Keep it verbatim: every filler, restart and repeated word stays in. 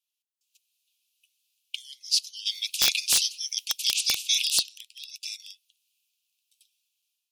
During this climb, McKagan suffered a potentially fatal cerebral edema.